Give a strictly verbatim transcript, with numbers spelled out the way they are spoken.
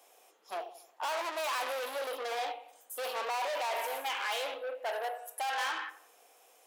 है। अब हमें आगे ये लिखना है कि हमारे राज्य में आए हुए पर्वत का नाम